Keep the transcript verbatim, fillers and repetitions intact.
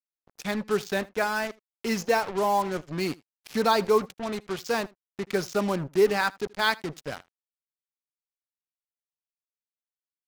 ten percent guy, is that wrong of me? Should I go twenty percent because someone did have to package that?